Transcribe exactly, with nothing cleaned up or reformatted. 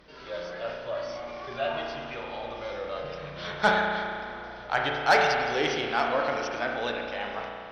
Yes, F plus. Because that makes me feel all the better about you. I get I get to be lazy and not work on this because I'm holding a camera.